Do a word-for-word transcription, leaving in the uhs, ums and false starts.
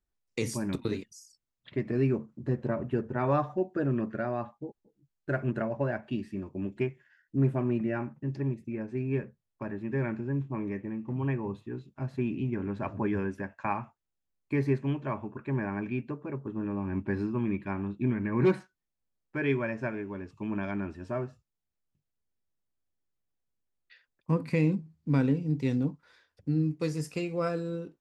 Bueno, Estudias. ¿qué te digo? De tra- yo trabajo, pero no trabajo tra- un trabajo de aquí, sino como que mi familia, entre mis tías y eh, varios integrantes de mi familia tienen como negocios así y yo los apoyo desde acá, que sí es como trabajo porque me dan alguito, pero pues me lo dan en pesos dominicanos y no en euros, pero igual es algo, igual es como una ganancia, ¿sabes? Ok, vale, entiendo. Mm, Pues es que igual.